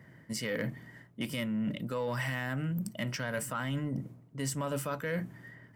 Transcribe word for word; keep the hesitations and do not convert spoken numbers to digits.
here. You can go ham and try to find this motherfucker.